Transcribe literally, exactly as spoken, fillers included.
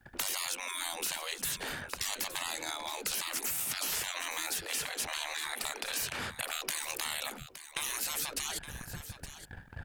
Dat is mooi om zoiets uit te brengen, want er zijn veel mensen die zoiets meemaken, dus ik wil het gewoon delen. Mensen heeft het tijd.